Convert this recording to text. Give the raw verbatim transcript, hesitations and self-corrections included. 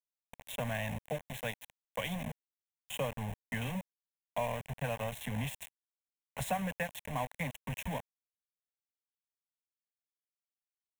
som er en pro-israelsk forening, så er du jøde, og du kalder dig også zionist. Og sammen med dansk og marokkansk kultur,